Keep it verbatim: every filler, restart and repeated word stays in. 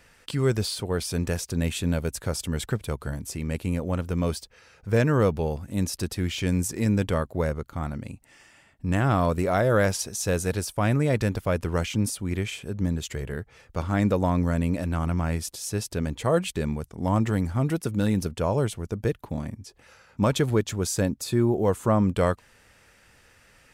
You are the source and destination of its customers' cryptocurrency, making it one of the most venerable institutions in the dark web economy. Now, the I R S says it has finally identified the Russian-Swedish administrator behind the long-running anonymized system and charged him with laundering hundreds of millions of dollars worth of bitcoins, much of which was sent to or from dark